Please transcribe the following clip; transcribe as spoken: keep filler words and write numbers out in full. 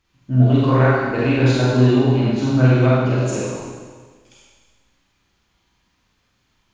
Mugikorrak berriro eskatu digu entzungailuak jartzeko.